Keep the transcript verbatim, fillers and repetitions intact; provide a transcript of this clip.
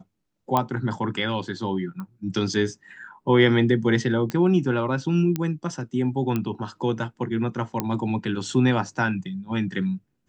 cuatro es mejor que dos, es obvio, ¿no? Entonces, obviamente por ese lado, qué bonito, la verdad es un muy buen pasatiempo con tus mascotas porque de una otra forma como que los une bastante, ¿no? Entre,